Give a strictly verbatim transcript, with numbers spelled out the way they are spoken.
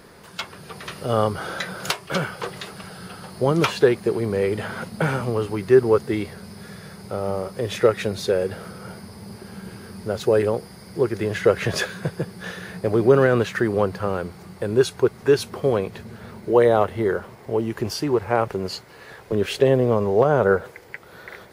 Um, one mistake that we made was we did what the uh, instructions said. That's why you don't look at the instructions. And we went around this tree one time, and this put this point way out here. Well, you can see what happens when you're standing on the ladder.